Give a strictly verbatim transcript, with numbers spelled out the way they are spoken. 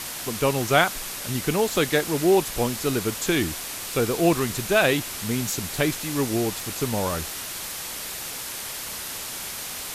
McDonald's app, and you can also get rewards points delivered too, so that ordering today means some tasty rewards for tomorrow.